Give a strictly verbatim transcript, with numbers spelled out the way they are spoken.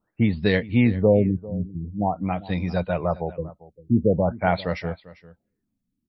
he's there. He's very, not, I'm not saying he's at that level, but he's a best pass rusher.